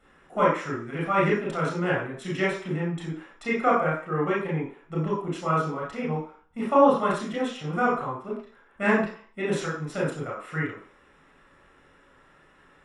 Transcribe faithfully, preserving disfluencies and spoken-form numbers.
quite true that if I hypnotize a man and suggest to him to take up after awakening the book which lies on my table, he follows my suggestion without conflict, and, in a certain sense, without freedom.